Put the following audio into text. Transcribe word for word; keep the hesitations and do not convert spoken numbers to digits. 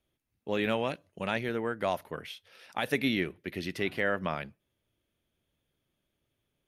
Well, you know what? When I hear the word golf course, I think of you because you take care of mine.